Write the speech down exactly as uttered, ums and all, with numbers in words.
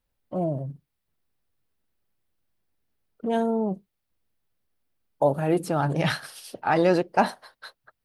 어, 그냥, 어, 갈리찜 아니야. 알려줄까?